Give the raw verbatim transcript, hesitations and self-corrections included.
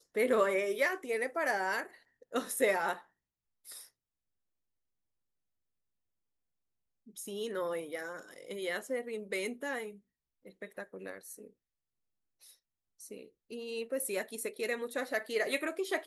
pero ella tiene para dar, o sea, sí, no, ella, ella se reinventa y espectacular, sí. Sí, y pues sí, aquí se quiere mucho a Shakira. Yo creo que Shakira